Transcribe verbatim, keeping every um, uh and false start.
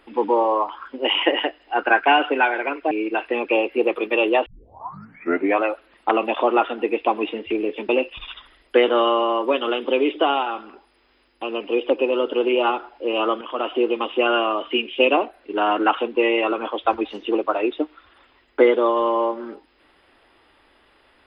un poco atracadas en la garganta y las tengo que decir de primero ya. Sí. A, lo, a lo mejor la gente que está muy sensible siempre. Pero bueno, la entrevista, la entrevista que del otro día eh, a lo mejor ha sido demasiado sincera y la, la gente a lo mejor está muy sensible para eso. Pero